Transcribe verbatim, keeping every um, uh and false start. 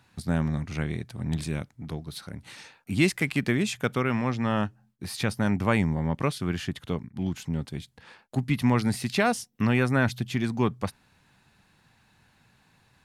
Знаем, оно ржавеет, его нельзя долго сохранить. Есть какие-то вещи, которые можно... Сейчас, наверное, двоим вам вопросы, вы решите, кто лучше на него ответит. Купить можно сейчас, но я знаю, что через год...